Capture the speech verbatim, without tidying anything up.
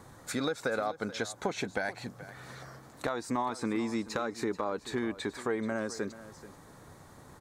If you lift that up and just push it back, it goes nice and easy. It takes you about two to three minutes. And